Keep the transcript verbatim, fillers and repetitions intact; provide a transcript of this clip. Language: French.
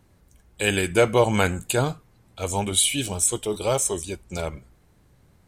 Elle est d'abord mannequin avant de suivre un photographe au Vietnam.